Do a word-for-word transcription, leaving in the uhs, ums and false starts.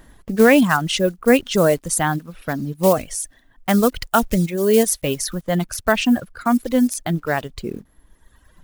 The greyhound showed great joy at the sound of a friendly voice, and looked up in Julia's face with an expression of confidence and gratitude.